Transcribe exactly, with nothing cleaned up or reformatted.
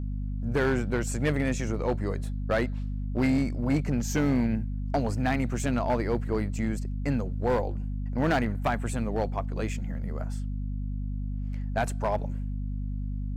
there's there's significant issues with opioids, right? We we consume almost ninety percent of all the opioids used in the world, and we're not even five percent of the world population here in the U S. That's a problem.